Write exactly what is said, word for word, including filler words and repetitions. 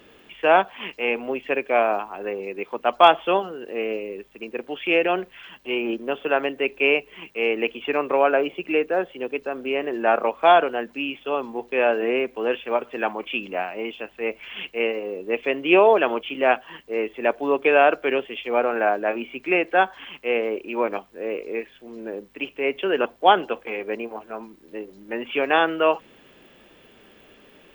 Eh, muy cerca de, de J. Paso, eh, se le interpusieron y no solamente que eh, le quisieron robar la bicicleta, sino que también la arrojaron al piso en búsqueda de poder llevarse la mochila. Ella se eh, defendió, la mochila eh, se la pudo quedar, pero se llevaron la, la bicicleta eh, y bueno, eh, es un triste hecho de los cuantos que venimos ¿no? de, mencionando.